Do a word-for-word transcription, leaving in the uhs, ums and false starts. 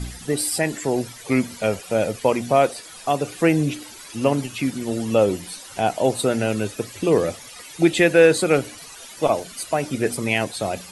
This central group of, uh, of body parts are the fringed longitudinal lobes, uh, also known as the pleura, which are the sort of, well, spiky bits on the outside.